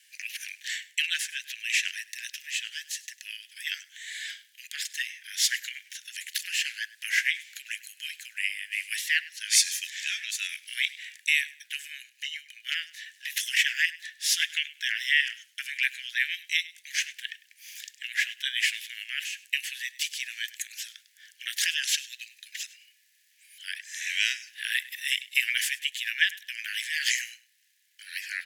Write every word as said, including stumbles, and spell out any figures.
Et on a fait la tournée charrette. Et la tournée charrette, c'était pas rien. On partait à cinquante avec trois charrettes bâchées, comme les cow-boys, comme les, les westerns. C'est formidable ça. Oui. Et devant Billou Bombard, les trois charrettes, cinquante derrière avec l'accordéon, et on chantait. Et on chantait des chansons en marche, et on faisait dix kilomètres comme ça. On a traversé Redon comme ça. Ouais. Et, ben... et, et on a fait dix kilomètres, et on arrivait à rien. On arrivait à